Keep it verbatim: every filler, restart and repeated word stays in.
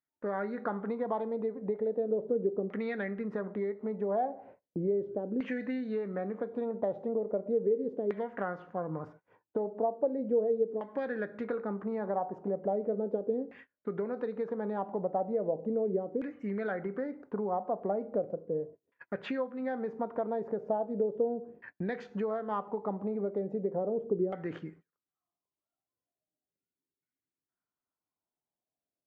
तो आइए कंपनी के बारे में दे, देख लेते हैं दोस्तों। जो कंपनी है नाइनटीन सेवेंटी एट में जो है ये इस्टेब्लिश हुई थी। ये मैन्युफैक्चरिंग टेस्टिंग और करती है वेरियस टाइप ऑफ ट्रांसफार्मर्स। तो प्रॉपरली जो है ये प्रॉपर इलेक्ट्रिकल कंपनी है। अगर आप इसके लिए अप्लाई करना चाहते हैं तो दोनों तरीके से मैंने आपको बता दिया, वॉक इन और या फिर ईमेल आईडी पे थ्रू आप अप्लाई कर सकते हैं। अच्छी ओपनिंग है, मिस मत करना। इसके साथ ही दोस्तों नेक्स्ट जो है मैं आपको कंपनी की वैकेंसी दिखा रहा हूँ, उसको भी आप देखिए।